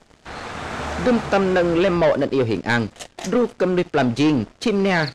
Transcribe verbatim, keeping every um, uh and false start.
đâm tâm nâng lên mộ nận yêu hình ăn ru cầm đi làm jing chim nè